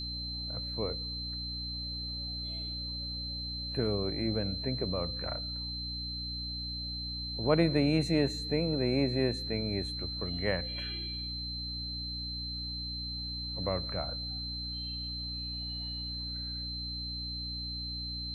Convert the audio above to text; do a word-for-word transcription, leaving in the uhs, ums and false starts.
effort to even think about God. What is the easiest thing? The easiest thing is to forget about God.